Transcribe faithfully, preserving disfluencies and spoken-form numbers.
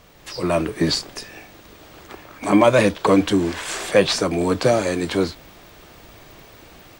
Orlando East. My mother had gone to fetch some water and it was